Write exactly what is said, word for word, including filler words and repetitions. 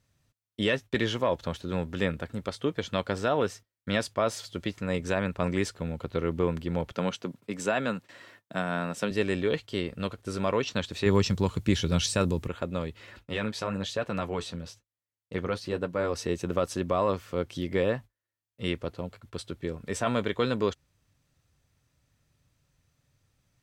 Я переживал, потому что думал, блин, так не поступишь, но оказалось, меня спас вступительный экзамен по английскому, который был в МГИМО, потому что экзамен э, на самом деле легкий, но как-то заморочено, что все его очень плохо пишут, потому что шестьдесят был проходной. Я написал не на шестьдесят, а на восемьдесят. И просто я добавил все эти двадцать баллов к ЕГЭ, и потом как поступил. И самое прикольное было,